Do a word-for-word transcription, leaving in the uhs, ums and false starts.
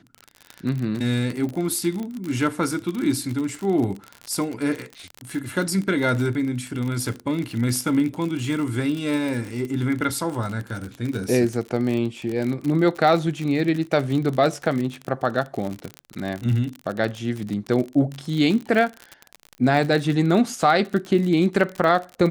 Uhum. É, eu consigo já fazer tudo isso. Então, tipo, são, é, ficar desempregado, dependendo de freelance, é punk, mas também quando o dinheiro vem, é, ele vem pra salvar, né, cara? Tem dessa. É, exatamente. É, no, no meu caso, o dinheiro, ele tá vindo basicamente pra pagar conta, né? Uhum. Pagar dívida. Então, o que entra, na verdade, ele não sai porque ele entra pra tampar